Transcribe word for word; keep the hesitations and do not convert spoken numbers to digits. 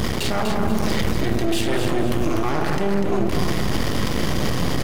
mit dem Schwerpunkt Marketing und